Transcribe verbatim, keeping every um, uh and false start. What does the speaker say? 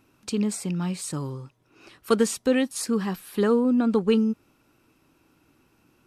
emptiness in my soul, for the spirits who have flown on the wing